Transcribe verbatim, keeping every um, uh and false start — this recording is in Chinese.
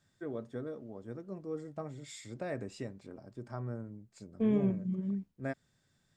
是我觉得，我觉得更多是当时时代的限制了，就他们只能用嗯